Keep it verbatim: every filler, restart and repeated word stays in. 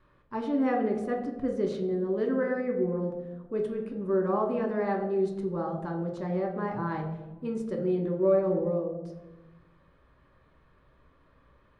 I should have an accepted position in the literary world, which would convert all the other avenues to wealth on which I have my eye instantly into royal roads.